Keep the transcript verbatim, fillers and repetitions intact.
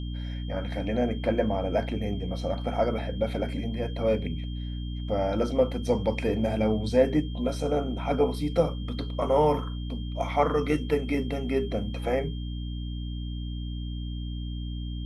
يعني خلينا نتكلم على الاكل الهندي مثلا. اكتر حاجه بحبها في الاكل الهندي هي التوابل، فلازم تتظبط، لانها لو زادت مثلا حاجه بسيطه بتبقى نار، بتبقى حر جدا جدا جدا، انت فاهم.